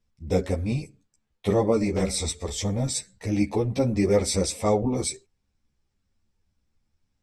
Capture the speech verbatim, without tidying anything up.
De camí, troba diverses persones que li conten diverses faules